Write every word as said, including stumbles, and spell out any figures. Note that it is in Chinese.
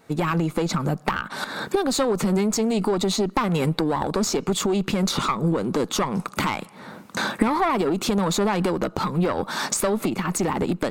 压力非常的大。那个时候我曾经经历过就是半年多啊，我都写不出一篇长文的状态。然后后来有一天呢，我收到一个我的朋友 Sophie 她寄来的一本